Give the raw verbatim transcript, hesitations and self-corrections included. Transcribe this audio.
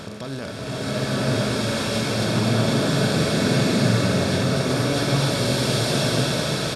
طلع